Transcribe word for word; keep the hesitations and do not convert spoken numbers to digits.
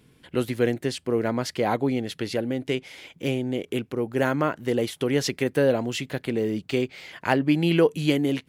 los diferentes programas que hago y en especialmente en el programa de la historia secreta de la música que le dediqué al vinilo y en el